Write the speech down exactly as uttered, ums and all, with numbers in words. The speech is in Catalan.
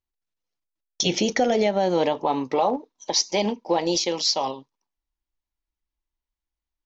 Qui fica la llevadora quan plou, estén quan ix el sol.